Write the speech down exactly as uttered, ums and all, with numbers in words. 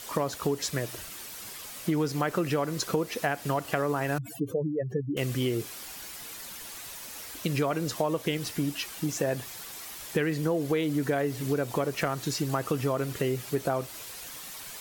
cross-coach Smith. He was Michael Jordan's coach at North Carolina before he entered the N B A. In Jordan's Hall of Fame speech, he said, "There is no way you guys would have got a chance to see Michael Jordan play without